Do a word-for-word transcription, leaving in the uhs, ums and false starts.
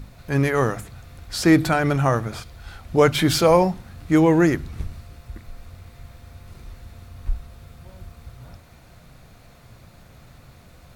in the earth. Seed time and harvest. What you sow, you will reap.